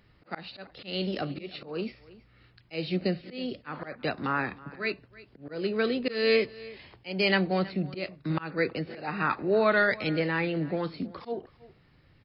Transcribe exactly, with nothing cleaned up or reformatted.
crushed up candy of your choice. As you can see, I wrapped up my grape really, really good. And then I'm going to dip my grape into the hot water. And then I am going to coat